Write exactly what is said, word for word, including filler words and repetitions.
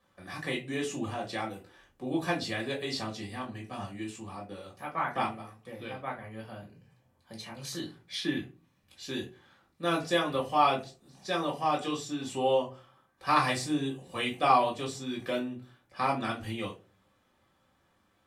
他可以约束他的家人。不过看起来这 A 小姐她没办法约束她的爸爸，爸爸对，对她爸感觉很很强势。是是，那这样的话，这样的话就是说，她还是回到就是跟她男朋友